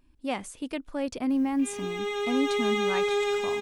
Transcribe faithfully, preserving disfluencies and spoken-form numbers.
Yes, he could play to any man's singing, any tune he liked to call.